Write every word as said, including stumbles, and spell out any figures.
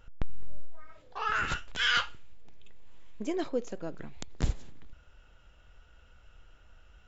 где находится гагра